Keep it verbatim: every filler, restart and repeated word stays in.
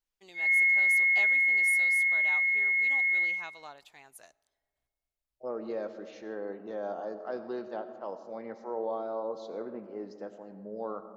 New Mexico, so everything is so spread out here. We don't really have a lot of transit. Oh yeah, for sure. Yeah, I, I lived out in California for a while, so everything is definitely more